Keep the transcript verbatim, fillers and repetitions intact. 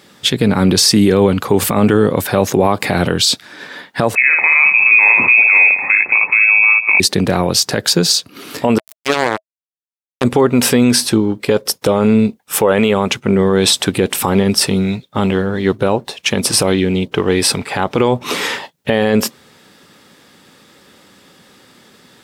Chicken. I'm the C E O and co-founder of Health Wildcatters. Health based in Dallas, Texas. On the important things to get done for any entrepreneur is to get financing under your belt. Chances are you need to raise some capital. And